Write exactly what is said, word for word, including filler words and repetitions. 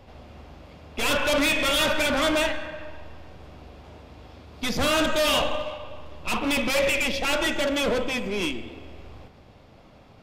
क्या कभी बनासकांठा में किसान को अपनी बेटी की शादी करनी होती थी